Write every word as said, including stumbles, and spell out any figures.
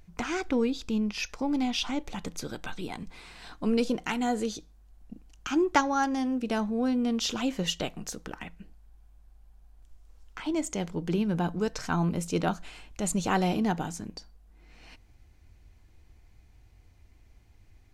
dadurch den Sprung in der Schallplatte zu reparieren, um nicht in einer sich andauernden, wiederholenden Schleife stecken zu bleiben. Eines der Probleme bei Urtraumen ist jedoch, dass nicht alle erinnerbar sind.